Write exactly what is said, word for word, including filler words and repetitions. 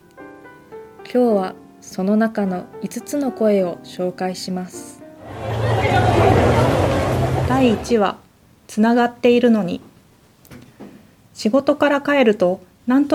今日はその中のいつつの声を紹介します。だいいちわ、つながっているのに。仕事から帰るとなんと